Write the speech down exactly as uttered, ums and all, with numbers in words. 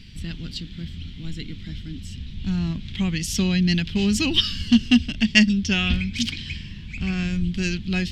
Is that what's your pref- why is it your preference? Uh, probably soy menopausal and um, um, the low